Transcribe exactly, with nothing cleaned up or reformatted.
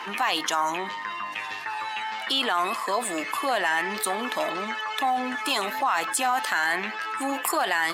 外长。伊朗和乌克兰总统通电话交谈，乌克兰